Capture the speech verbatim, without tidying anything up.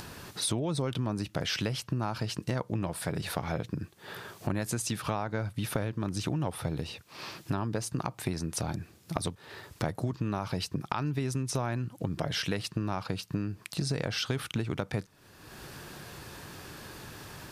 So sollte man sich bei schlechten Nachrichten eher unauffällig verhalten. Und jetzt ist die Frage, wie verhält man sich unauffällig? Na, am besten abwesend sein. Also bei guten Nachrichten anwesend sein und bei schlechten Nachrichten diese eher schriftlich oder per